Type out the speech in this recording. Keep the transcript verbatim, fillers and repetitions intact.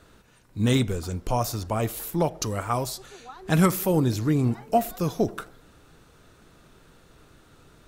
Neighbors and passers-by flock to her house, and her phone is ringing off the hook.